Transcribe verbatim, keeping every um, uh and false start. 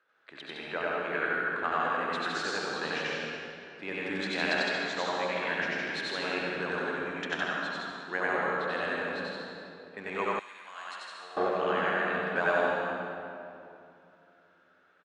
Can be done here, common for civilization. The enthusiastic resulting energy displayed in the building of new towns, railroads, and mills. In the open